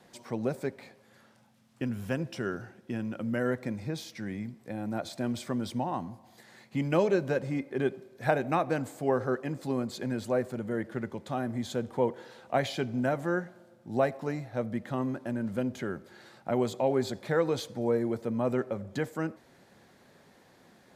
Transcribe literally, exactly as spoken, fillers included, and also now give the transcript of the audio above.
Prolific inventor in American history, and that stems from his mom. He noted that he, it, had it not been for her influence in his life at a very critical time, he said, quote, "I should never likely have become an inventor. I was always a careless boy with a mother of different